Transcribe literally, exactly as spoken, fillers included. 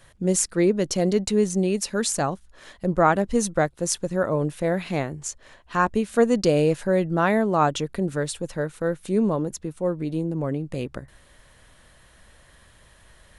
Miss Greeb attended to his needs herself and brought up his breakfast with her own fair hands, happy for the day if her admired lodger conversed with her for a few moments before reading the morning paper.